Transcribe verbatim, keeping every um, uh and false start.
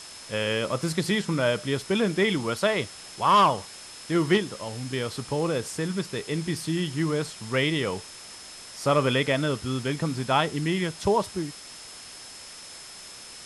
Øh, og det skal siges, hun er, bliver spillet en del i U S A. Wow, det er jo vildt, og hun bliver supportet af selveste N B C U S Radio. Så er der vel ikke andet at byde velkommen til dig, Emilie Thorsby.